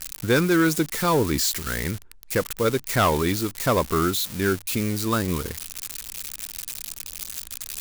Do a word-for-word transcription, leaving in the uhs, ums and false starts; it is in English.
Then there is the Cowley strain, kept by the Cowleys of Callipers near King's Langley.